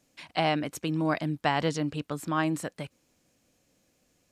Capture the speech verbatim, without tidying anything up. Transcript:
Um, it's been more embedded in people's minds that they